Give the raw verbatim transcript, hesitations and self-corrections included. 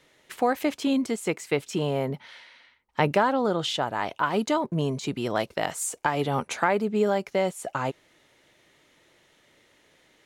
four fifteen to six fifteen, I got a little shut-eye. I don't mean to be like this. I don't try to be like this. I